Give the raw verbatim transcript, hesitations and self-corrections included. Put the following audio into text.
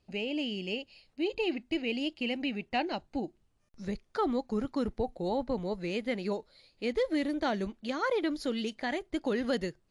வேலையிலே வீட்டை விட்டு வெளியே கிளம்பி விட்டான் அப்பு. வெக்கமோ குறுகுறுப்போ கோபமோ வேதனையோ எது இருந்தாலும் யாரிடம் சொல்லி கரைத்து கொள்வது?